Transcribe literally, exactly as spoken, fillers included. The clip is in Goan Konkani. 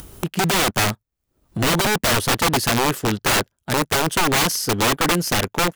कितें जाता मोगरे पावसाच्या दिसांनी फुलतात आनी तांचो वास सगळे कडेन सारको